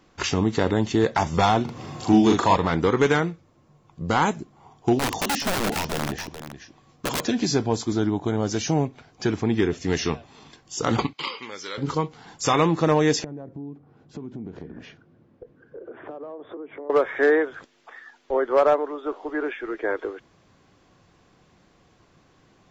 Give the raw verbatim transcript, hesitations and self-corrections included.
نامه کردن که اول حقوق کارمندا رو بدن، بعد حقوق خودشون رو معاونشون. به خاطر اینکه سپاسگزاری بکنیم ازشون تلفنی گرفتیمشون. سلام، معذرت میخوام. سلام میکنم آقای اسکندرپور، صبحتون بخیر باشه. سلام، صبح شما بخیر. امیدوارم روز خوبی رو شروع کرده باشید.